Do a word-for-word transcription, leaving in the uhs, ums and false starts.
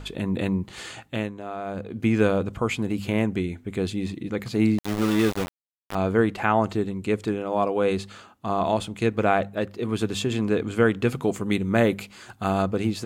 and and and uh, be the the person that he can be, because he's, like I say, he really is a uh, very talented and gifted in a lot of ways. Uh, awesome kid, but I, I it was a decision that was very difficult for me to make. Uh, but he's